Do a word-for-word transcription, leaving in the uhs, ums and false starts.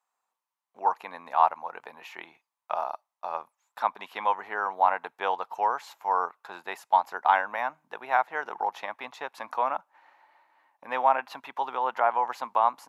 working in the automotive industry. Uh, a company came over here and wanted to build a course for, because they sponsored Ironman that we have here, the World Championships in Kona. And they wanted some people to be able to drive over some bumps.